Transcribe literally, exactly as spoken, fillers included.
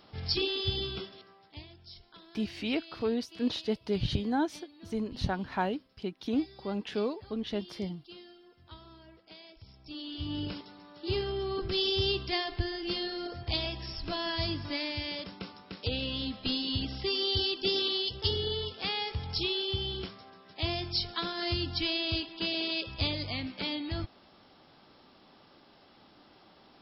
Die vier größten Städte Chinas sind Shanghai, Peking, Guangzhou und Shenzhen.